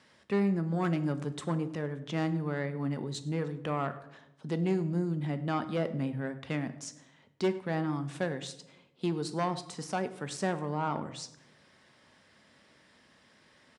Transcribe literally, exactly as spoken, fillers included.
During the morning of the twenty-third of January, when it was nearly dark, for the new moon had not yet made her appearance, Dick ran on first. He was lost to sight for several hours.